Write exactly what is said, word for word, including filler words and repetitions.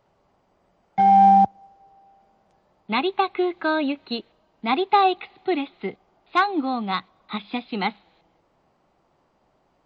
成田空港行き成田エクスプレスさん号が発車します。